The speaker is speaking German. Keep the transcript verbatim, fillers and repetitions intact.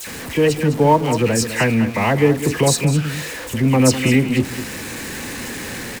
gerechnet worden, also da ist kein Bargeld geflossen, wie man das pflegt.